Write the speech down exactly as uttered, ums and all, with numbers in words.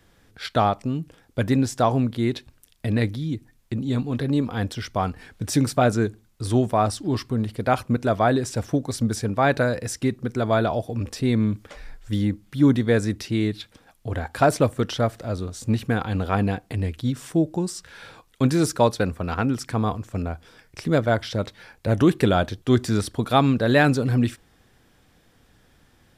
Staaten, bei denen es darum geht, Energie in ihrem Unternehmen einzusparen, beziehungsweise so war es ursprünglich gedacht. Mittlerweile ist der Fokus ein bisschen weiter. Es geht mittlerweile auch um Themen wie Biodiversität oder Kreislaufwirtschaft, also es ist nicht mehr ein reiner Energiefokus. Und diese Scouts werden von der Handelskammer und von der Klimawerkstatt da durchgeleitet durch dieses Programm. Da lernen sie unheimlich